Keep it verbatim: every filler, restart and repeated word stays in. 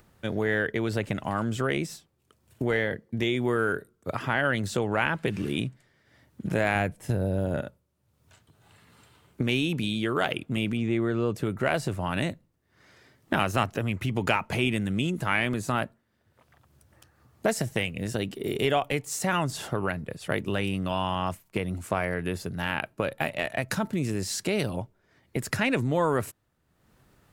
where it was like an arms race, where they were hiring so rapidly that uh, maybe you're right. Maybe they were a little too aggressive on it. No, it's not. I mean, people got paid in the meantime. It's not. That's the thing. It's like it. It, it sounds horrendous, right? Laying off, getting fired, this and that. But at, at companies of this scale, it's kind of more. Ref-